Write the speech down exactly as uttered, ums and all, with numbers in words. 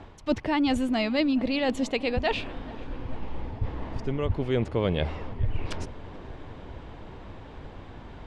Spotkania ze znajomymi, grille, coś takiego też? W tym roku wyjątkowo nie.